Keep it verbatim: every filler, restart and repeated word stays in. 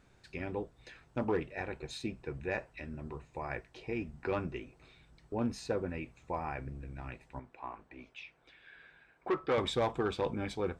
Scandal. Number eight, Attica the Vet. And number five, K. Gundy. one seven eight five in the ninth from Palm Beach. Quick Dog Software is helping isolate a